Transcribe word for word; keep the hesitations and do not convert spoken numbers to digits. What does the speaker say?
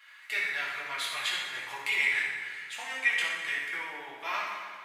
그냥 그런 말씀하셨는데 거기에는 송영길 전 대표가